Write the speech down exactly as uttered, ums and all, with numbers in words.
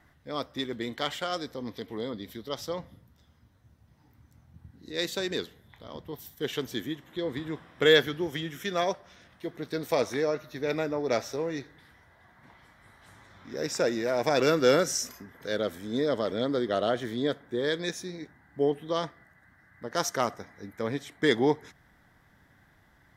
É uma telha bem encaixada, então não tem problema de infiltração. E é isso aí mesmo. Tá? Eu estou fechando esse vídeo porque é um vídeo prévio do vídeo final que eu pretendo fazer a hora que estiver na inauguração. E, e é isso aí. A varanda antes, era, vinha, a varanda de garagem vinha até nesse ponto da, da cascata. Então a gente pegou...